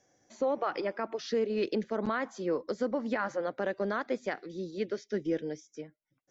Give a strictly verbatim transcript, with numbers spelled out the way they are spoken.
Особа, яка поширює інформацію, зобов'язана переконатися в її достовірності.